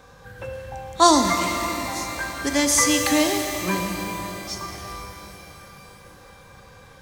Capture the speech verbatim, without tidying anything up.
Always with a secret way.